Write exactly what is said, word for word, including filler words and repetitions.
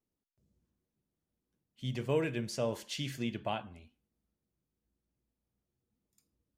He devoted himself chiefly to botany.